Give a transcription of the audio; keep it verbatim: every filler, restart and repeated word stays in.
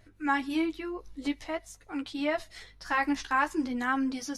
Mahilju, Lipezk und Kiew tragen Straßen den Namen dieses